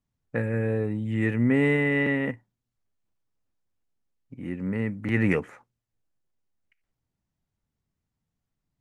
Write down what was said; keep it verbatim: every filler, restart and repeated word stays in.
Ee, yirmi yirmi bir yıl.